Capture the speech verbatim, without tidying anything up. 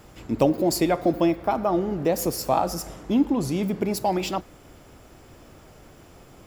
Então o conselho acompanha cada uma dessas fases, inclusive, principalmente na